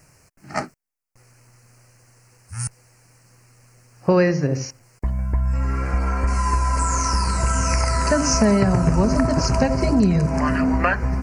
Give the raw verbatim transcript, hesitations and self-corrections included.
Who is this? Can't say I wasn't expecting you. Want a woman?